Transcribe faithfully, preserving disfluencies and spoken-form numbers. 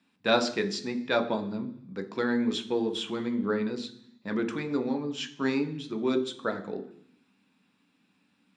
Dusk had sneaked up on them. The clearing was full of swimming grayness, and between the woman's screams the woods crackled.